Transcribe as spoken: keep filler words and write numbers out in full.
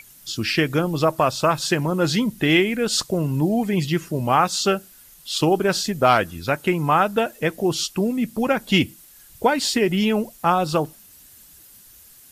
Chegamos a passar semanas inteiras com nuvens de fumaça sobre as cidades. A queimada é costume por aqui. Quais seriam as alternativas?